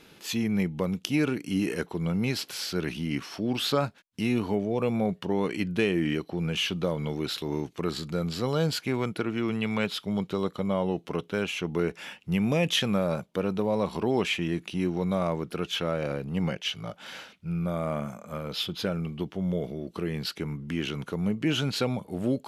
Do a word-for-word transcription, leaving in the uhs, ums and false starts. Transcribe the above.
цінний банкір і економіст Сергій Фурса. І говоримо про ідею, яку нещодавно висловив президент Зеленський в інтерв'ю німецькому телеканалу, про те, щоб Німеччина передавала гроші, які вона витрачає, Німеччина, на соціальну допомогу українським біженкам і біженцям в Україну.